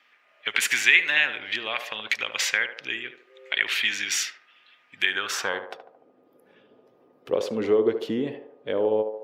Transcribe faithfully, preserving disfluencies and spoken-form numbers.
Eu pesquisei, né, vi lá falando que dava certo, daí eu, aí eu fiz isso. E daí deu certo. Próximo jogo aqui é o